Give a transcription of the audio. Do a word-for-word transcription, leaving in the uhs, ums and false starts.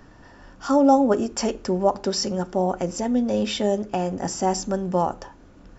how long will it take to walk to Singapore Examinations and Assessment Board